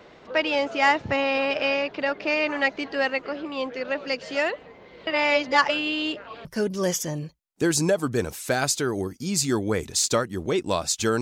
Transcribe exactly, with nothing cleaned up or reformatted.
Experiencia de fe, eh, creo que en una actitud de recogimiento y reflexión. Code LISTEN. There's never been a faster or easier way to start your weight loss journey.